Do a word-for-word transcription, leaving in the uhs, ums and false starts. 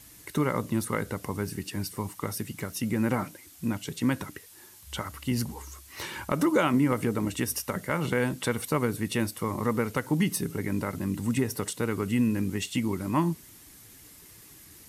która odniosła etapowe zwycięstwo w klasyfikacji generalnej na trzecim etapie. Czapki z głów. A druga miła wiadomość jest taka, że czerwcowe zwycięstwo Roberta Kubicy w legendarnym dwudziestoczterogodzinnym wyścigu Le Mans